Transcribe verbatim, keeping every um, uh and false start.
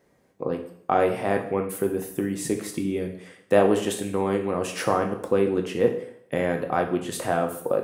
Like, I had one for the three sixty, and that was just annoying when I was trying to play legit, and I would just have, like,